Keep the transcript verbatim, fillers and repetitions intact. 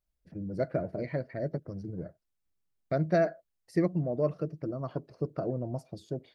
في المذاكره او في اي حاجه في حياتك تنظيم الوقت. فانت سيبك من موضوع الخطط، اللي انا احط خطه اول لما اصحى الصبح